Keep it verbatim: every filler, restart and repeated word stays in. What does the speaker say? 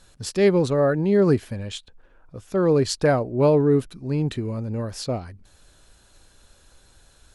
The stables are nearly finished, a thoroughly stout, well-roofed lean-to on the north side.